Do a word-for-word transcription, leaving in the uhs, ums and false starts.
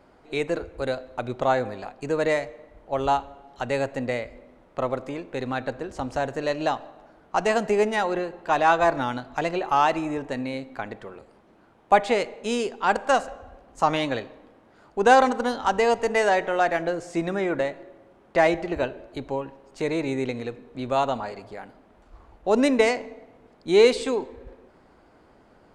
എതിർ ഒരു അഭിപ്രായവുമില്ല. ഇതുവരെ ഉള്ള അദ്ദേഹത്തിൻ്റെ പ്രവൃത്തിയിൽ, പെരുമാറ്റത്തിൽ, സംസാരത്തിലെല്ലാം അദ്ദേഹം തികഞ്ഞ ഒരു കലാകാരനാണ്, അല്ലെങ്കിൽ ആ രീതിയിൽ തന്നെ കണ്ടിട്ടുള്ളൂ. പക്ഷേ ഈ അടുത്ത സമയങ്ങളിൽ ഉദാഹരണത്തിന് അദ്ദേഹത്തിൻ്റേതായിട്ടുള്ള രണ്ട് സിനിമയുടെ ടൈറ്റിലുകൾ ഇപ്പോൾ ചെറിയ രീതിയിലെങ്കിലും വിവാദമായിരിക്കുകയാണ്. ഒന്നിൻ്റെ യേശു